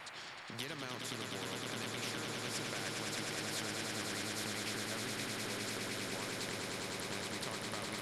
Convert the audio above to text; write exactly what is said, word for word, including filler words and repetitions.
Get them out to the world, and then be sure to listen back once you've inserted the reads to make sure everything flows the way you want it to. As we talked about, we